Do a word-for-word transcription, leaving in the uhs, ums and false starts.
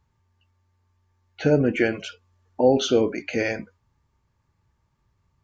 Termagant also became